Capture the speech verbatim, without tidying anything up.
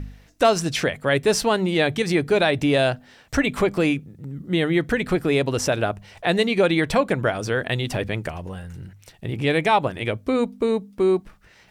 does the trick, right? This one, you know, gives you a good idea pretty quickly. You know, you're pretty quickly able to set it up. And then you go to your token browser and you type in goblin and you get a goblin. You go boop, boop, boop.